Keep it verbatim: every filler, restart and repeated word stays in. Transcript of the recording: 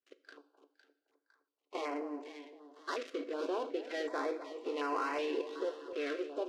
And I should know that because I, you know, I live here.